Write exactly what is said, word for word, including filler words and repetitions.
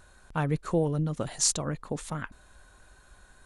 I recall another historical fact.